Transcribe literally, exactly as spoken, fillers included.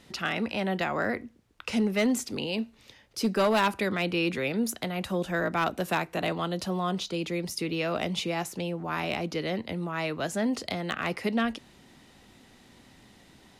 time, Anna Dower, convinced me to go after my daydreams, and I told her about the fact that I wanted to launch Daydream Studio, and she asked me why I didn't and why I wasn't, and I could not